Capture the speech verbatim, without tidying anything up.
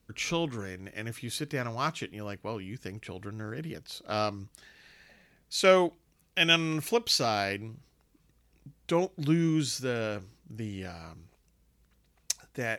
children. And if you sit down and watch it and you're like, well, you think children are idiots. Um, so, and on the flip side, don't lose the, the, um, that